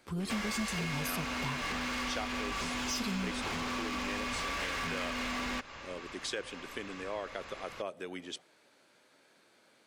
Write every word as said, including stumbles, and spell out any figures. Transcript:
보여준 것인지는 알 수 없다. 실은 with the exception of defending the arc, I, th I thought that we just